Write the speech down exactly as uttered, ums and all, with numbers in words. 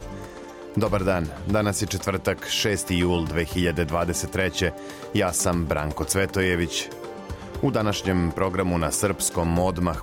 Dobar dan, danas je četvrtak, šesti jul dve hiljade dvadeset treće. Ja sam Branko Cvetojević. U današnjem programu na srpskom odmah